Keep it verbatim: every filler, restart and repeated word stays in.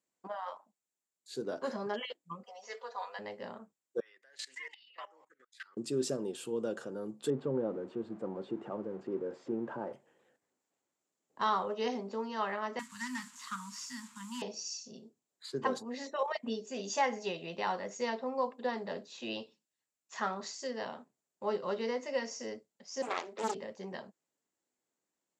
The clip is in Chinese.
哇，是的，不同的内容肯定是不同的那个。对，但时间跨度这么长，就像你说的，可能最重要的就是怎么去调整自己的心态。啊，我觉得很重要，然后再不断的尝试和练习。是的，它不是说问题自己一下子解决掉的，是要通过不断的去尝试的。我我觉得这个是是蛮对的，真的。